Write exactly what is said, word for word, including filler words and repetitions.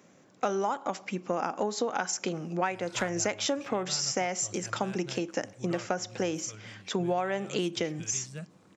A lot of people are also asking why the transaction process is complicated in the first place to warrant agents.